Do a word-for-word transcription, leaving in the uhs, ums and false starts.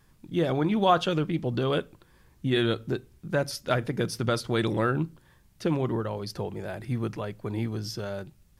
Yeah, when you watch other people do it, you that that's I think that's the best way to learn. Tim Woodward always told me that. He would like when he was uh,